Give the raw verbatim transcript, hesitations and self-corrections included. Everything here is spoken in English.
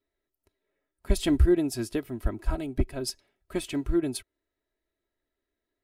Christian prudence is different from cunning because Christian prudence